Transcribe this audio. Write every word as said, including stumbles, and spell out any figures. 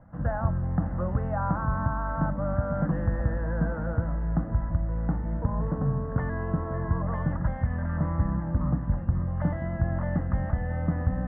But we are burning.